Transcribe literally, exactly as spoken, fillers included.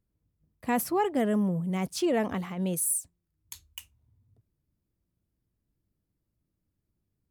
Kasuwar garinmu na ci ran Alhamis.